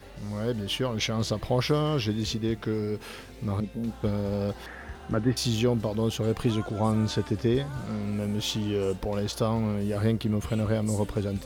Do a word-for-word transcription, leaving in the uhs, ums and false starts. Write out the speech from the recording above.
Ouais, bien sûr, l'échéance approche. J'ai décidé que ma réponse, euh, ma décision pardon, serait prise courant cet été, euh, même si euh, pour l'instant, il n'y a rien qui me freinerait à me représenter.